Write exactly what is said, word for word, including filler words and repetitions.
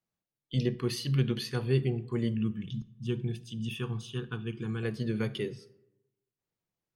Il est possible d'observer une polyglobulie, diagnostic différentiel avec la maladie de Vaquez.